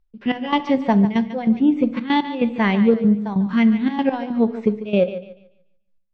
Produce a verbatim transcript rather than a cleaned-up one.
พระราชสำนักวันที่สิบห้าเมษายนสองพันห้าร้อยหกสิบเอ็ด